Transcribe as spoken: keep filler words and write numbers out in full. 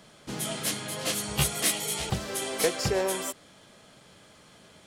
Catches